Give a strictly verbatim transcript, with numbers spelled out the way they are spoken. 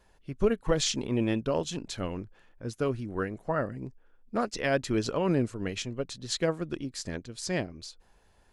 He put a question in an indulgent tone, as though he were inquiring, not to add to his own information, but to discover the extent of Sam's.